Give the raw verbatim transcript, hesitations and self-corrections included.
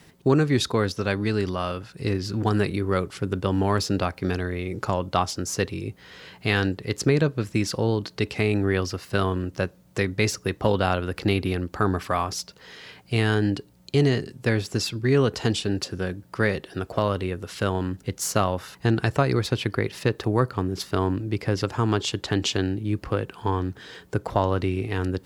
One of your scores that I really love is one that you wrote for the Bill Morrison documentary called Dawson City. And it's made up of these old decaying reels of film that they basically pulled out of the Canadian permafrost. And in it, there's this real attention to the grit and the quality of the film itself. And I thought you were such a great fit to work on this film because of how much attention you put on the quality and the